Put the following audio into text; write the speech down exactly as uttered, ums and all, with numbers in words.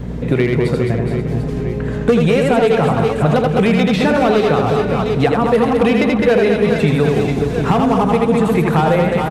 Accurate हो सकता है। तो ये सारे काम मतलब प्रिडिक्शन वाले काम, यहाँ पे हम प्रिडिक्ट कर रहे हैं कुछ चीजों को, हम वहां पे कुछ सिखा रहे हैं।